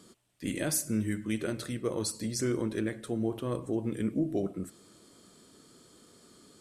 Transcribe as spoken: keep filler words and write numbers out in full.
Die ersten Hybridantriebe aus Diesel- und Elektromotor wurden in U-Booten.